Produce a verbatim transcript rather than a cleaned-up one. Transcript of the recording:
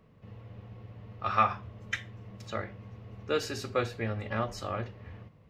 Aha, sorry. This is supposed to be on the outside,